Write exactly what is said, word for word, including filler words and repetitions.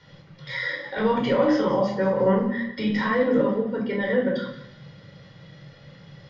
Aber auch die äußeren Auswirkungen, die Italien und Europa generell betreffen.